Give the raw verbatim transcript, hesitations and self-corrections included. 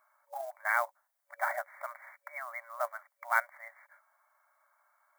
Old now, but I have some skill in lovers' glances.